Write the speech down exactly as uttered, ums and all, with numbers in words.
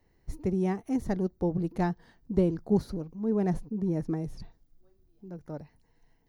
Maestría en Salud Pública del CUSUR. Muy buenos días, maestra. Doctora.